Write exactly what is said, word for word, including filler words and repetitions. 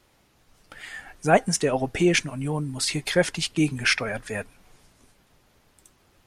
Seitens der Europäischen Union muss hier kräftig gegengesteuert werden.